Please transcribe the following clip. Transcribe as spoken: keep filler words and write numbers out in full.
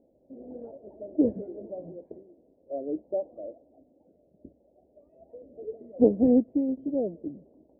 Oh, they stopped though. They were chasing him.